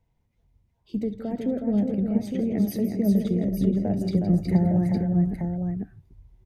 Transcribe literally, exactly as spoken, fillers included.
He did graduate work in history and sociology at the University of North Carolina.